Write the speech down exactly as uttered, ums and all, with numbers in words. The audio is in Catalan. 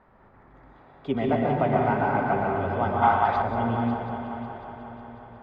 Qui m'ha d'acompanyar a casa de Joan, que està una mica